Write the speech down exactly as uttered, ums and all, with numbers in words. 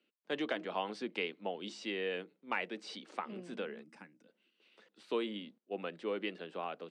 那就感觉好像是给某一些买得起房子的人看的，嗯、所以我们就会变成说啊，都